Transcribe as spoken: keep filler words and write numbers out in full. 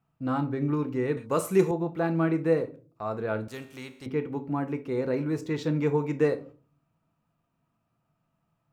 ನಾನ್ ಬೆಂಗ್ಳೂರ್ಗೆ ಬಸ್ಲಿ ಹೋಗೋ ಪ್ಲಾನ್ ಮಾಡಿದ್ದೆ, ಆದ್ರೆ ಅರ್ಜೆಂಟ್ಲಿ ಟಿಕೆಟ್ ಬುಕ್ ಮಾಡ್ಲಿಕ್ಕೆ ರೈಲ್ವೆ ಸ್ಟೇಷನ್ಗೆ ಹೋಗಿದ್ದೆ.